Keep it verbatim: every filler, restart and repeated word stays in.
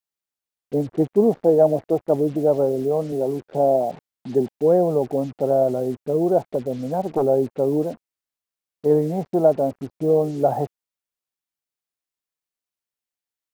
En Jesús digamos, toda esta política de rebelión y la lucha del pueblo contra la dictadura hasta terminar con la dictadura, el inicio de la transición, las